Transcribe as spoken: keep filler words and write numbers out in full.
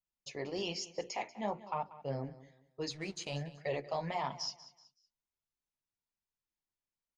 released, the techno-pop boom was reaching critical mass.